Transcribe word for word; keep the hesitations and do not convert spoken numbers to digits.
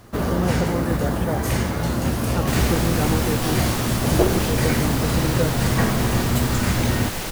ব্যবসা আমাদের